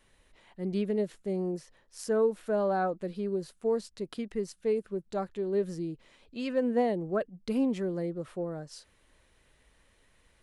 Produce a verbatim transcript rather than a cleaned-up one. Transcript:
And even if things so fell out that he was forced to keep his faith with Doctor Livesey, even then what danger lay before us?